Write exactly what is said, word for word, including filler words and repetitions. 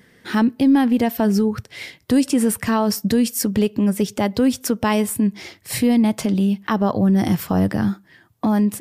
haben immer wieder versucht, durch dieses Chaos durchzublicken, sich da durchzubeißen für Natalie, aber ohne Erfolge. Und